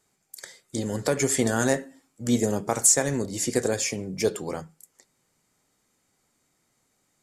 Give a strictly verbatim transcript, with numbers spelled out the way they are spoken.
Il montaggio finale vide una parziale modifica della sceneggiatura.